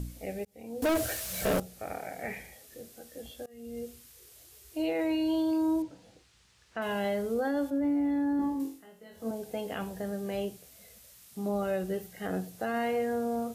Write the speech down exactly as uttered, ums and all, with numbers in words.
everything looks so far. See if I can show you earrings. I love them. I definitely think I'm gonna make more of this kind of style.